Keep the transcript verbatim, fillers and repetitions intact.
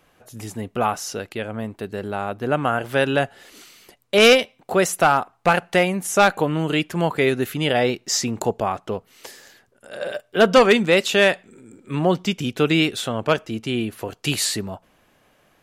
Disney Plus, chiaramente della, della Marvel, e questa partenza con un ritmo che io definirei sincopato, eh, laddove invece molti titoli sono partiti fortissimo.